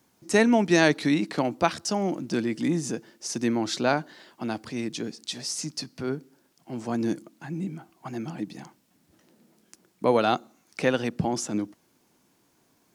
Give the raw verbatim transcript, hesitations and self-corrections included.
Tellement bien accueillis qu'en partant de l'église ce dimanche-là, on a prié Dieu, Dieu, si tu peux, envoie-nous un hymne, on aimerait bien. Bon voilà, quelle réponse à nous.